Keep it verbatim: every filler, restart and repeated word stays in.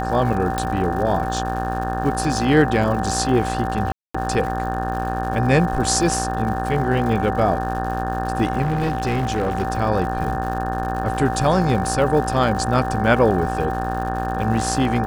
kilometer to be a watch, puts his ear down to see if he can hear a tick, and then persists in fingering it about, to the imminent danger of the tally pin. After telling him several times not to meddle with it, and receiving